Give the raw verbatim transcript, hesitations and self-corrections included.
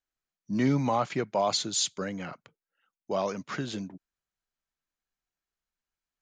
New mafia bosses sprang up, while imprisoned